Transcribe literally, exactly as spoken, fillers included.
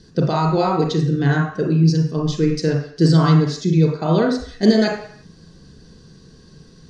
the bagua, which is the map that we use in feng shui to design the studio colors. And then that